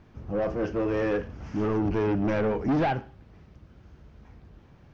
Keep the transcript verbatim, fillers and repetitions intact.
va fer esto de... Yo lo usé mero Isart.